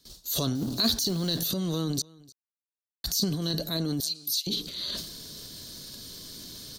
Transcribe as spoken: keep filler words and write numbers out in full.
Von achtzehnhundertfünfundsiebzig bis achtzehnhunderteinundsiebzig